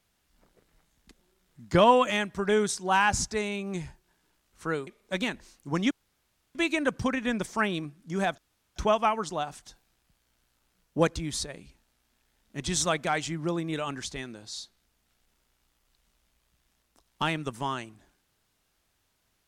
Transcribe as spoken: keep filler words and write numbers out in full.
Go and produce lasting fruit. Again, when you begin to put it in the frame, you have twelve hours left. What do you say? And Jesus is like, guys, you really need to understand this. I am the vine.